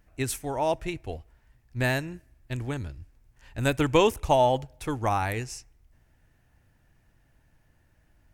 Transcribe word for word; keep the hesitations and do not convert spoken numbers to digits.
is for all people, men and women, and that they're both called to rise